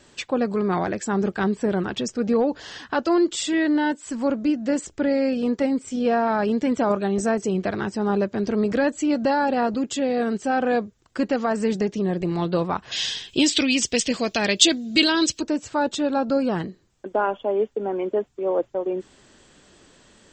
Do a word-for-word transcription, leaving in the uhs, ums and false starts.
și colegul meu, Alexandru Canțăr, în acest studio. Atunci ne-ați vorbit despre intenția, intenția Organizației Internaționale pentru Migrație de a readuce în țară câteva zeci de tineri din Moldova, instruiți peste hotare. Ce bilanț puteți face la doi ani? Da, așa este, mi-amintesc eu acel